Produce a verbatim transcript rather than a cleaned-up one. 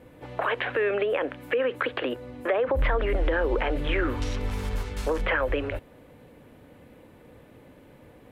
Quite firmly and very quickly, they will tell you no, and you will tell them